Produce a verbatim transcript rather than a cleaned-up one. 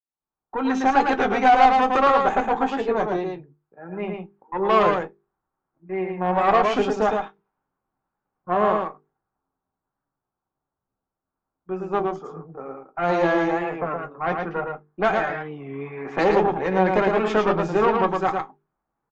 كل سنة كده بيجي عليها فترة بحب أخش أجيبها تاني، فاهمني؟ والله دي ما بعرفش مساحة. اه بالظبط. اي اي اي فعلا معاك في ده. لا يعني سايبهم، لان انا كده كل شويه بنزلهم بمسحهم.